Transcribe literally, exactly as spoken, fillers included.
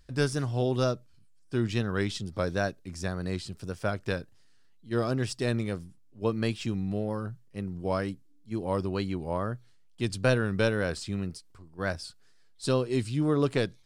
It doesn't hold up through generations by that examination for the fact that your understanding of what makes you more and why you are the way you are gets better and better as humans progress. So if you were to look at